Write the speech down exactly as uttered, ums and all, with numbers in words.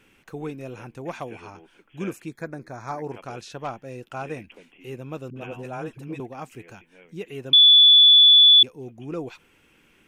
ka weyn ee lahanta waxa uu ahaa gulufkii ka dhanka ahaa ururka al-shabaab ee ay qaadeen ciidamada nabad ilaalinta midowga Afrika iyo ciidamada oo guulo wax